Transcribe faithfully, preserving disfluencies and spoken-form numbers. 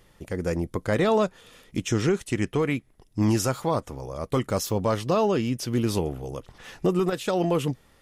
никогда не покоряла и чужих территорий не захватывала, а только освобождала и цивилизовывала. Но для начала можем